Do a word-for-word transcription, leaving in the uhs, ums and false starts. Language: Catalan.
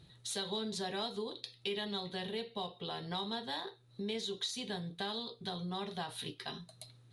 Segons Heròdot, eren el darrer poble nòmada més occidental del nord d'Àfrica.